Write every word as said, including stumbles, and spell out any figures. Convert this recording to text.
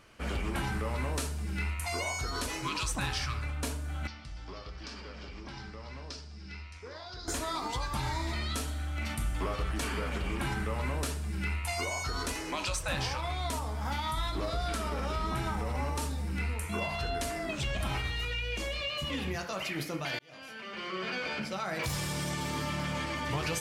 Don't know it. We'll just nation. A lot of people got the blues and don't know it. A lot of people got the blues and don't know it. Rockin' it. Mangia Station. A lot of people got the blues and don't know it. Rockin' it. Excuse me, I thought you were somebody else. Sorry. Mangia